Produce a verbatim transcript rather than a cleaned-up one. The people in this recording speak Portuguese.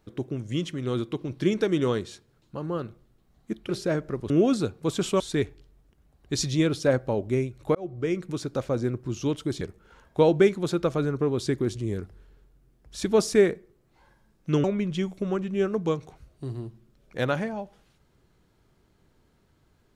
eu tô com vinte milhões, eu tô com trinta milhões. Mas, mano, e tudo serve para você? Não usa, você só ser. Esse dinheiro serve para alguém? Qual é o bem que você está fazendo para os outros com esse dinheiro? Qual é o bem que você está fazendo para você com esse dinheiro? Se você não é um mendigo com um monte de dinheiro no banco, uhum. é na real.